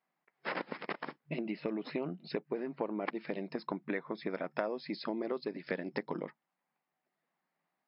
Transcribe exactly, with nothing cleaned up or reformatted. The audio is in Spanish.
En disolución, se pueden formar diferentes complejos hidratados isómeros de diferente color.